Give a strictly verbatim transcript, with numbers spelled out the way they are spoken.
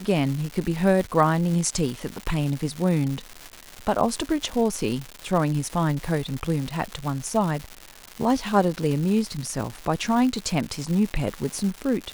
Again, he could be heard grinding his teeth at the pain of his wound, but Osterbridge Hawsey, throwing his fine coat and plumed hat to one side, light-heartedly amused himself by trying to tempt his new pet with some fruit.